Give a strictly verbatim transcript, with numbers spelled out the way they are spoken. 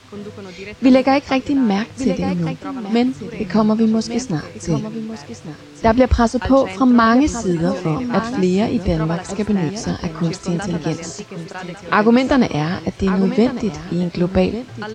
Vi lægger ikke rigtig mærke til det endnu, men det kommer vi måske snart til. Der bliver presset på fra mange sider for, at flere i Danmark skal benytte sig af kunstig intelligens. Argumenterne er, at det er nødvendigt i en global